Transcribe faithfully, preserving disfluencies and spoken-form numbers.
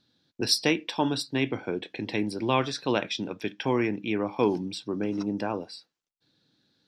The State Thomas neighborhood contains the largest collection of Victorian-era homes remaining in Dallas.